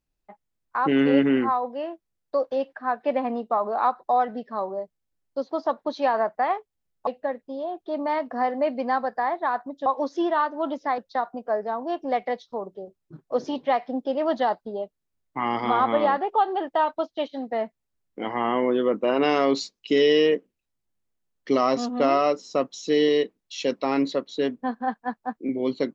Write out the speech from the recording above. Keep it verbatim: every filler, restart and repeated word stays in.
आप हम्म एक हम्म खाओगे तो एक खा के रह नहीं पाओगे, आप और भी खाओगे, तो उसको सब कुछ याद आता है। एक करती है कि मैं घर में बिना बताए रात में चौ- उसी रात वो डिसाइड आप निकल जाओगे एक लेटर छोड़ के, उसी ट्रैकिंग के लिए वो जाती है। हाँ हाँ वहां पर हाँ। याद है कौन मिलता है आपको स्टेशन पे? हाँ मुझे पता है ना, उसके क्लास का हम्म सबसे शैतान, सबसे बोल सकते